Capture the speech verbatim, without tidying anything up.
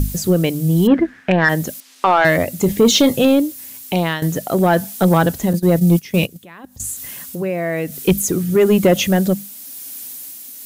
women need and are deficient in. And a lot, a lot of times we have nutrient gaps where it's really detrimental